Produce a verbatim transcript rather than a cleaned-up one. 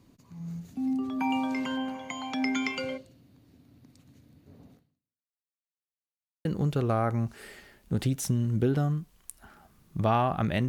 In Unterlagen, Notizen, Bildern war am Ende